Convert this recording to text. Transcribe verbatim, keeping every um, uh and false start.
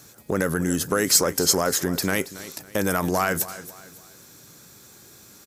whenever news breaks, like this live stream tonight, and then I'm live